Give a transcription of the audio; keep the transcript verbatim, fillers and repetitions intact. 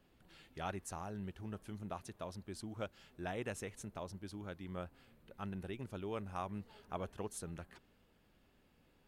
Ja, die Zahlen mit hundertfünfundachtzigtausend Besucher, leider sechzehntausend Besucher, die wir an den Regen verloren haben, aber trotzdem, da